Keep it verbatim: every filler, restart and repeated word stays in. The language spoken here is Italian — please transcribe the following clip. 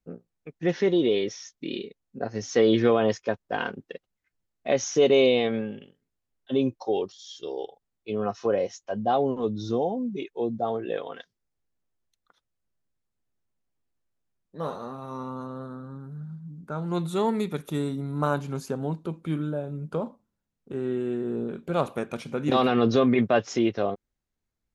Mm, Preferiresti, da se sei giovane e scattante, essere mm, rincorso in una foresta da uno zombie o da un leone? Ma da uno zombie perché immagino sia molto più lento. E... Però aspetta, c'è da dire No, no, che uno zombie impazzito.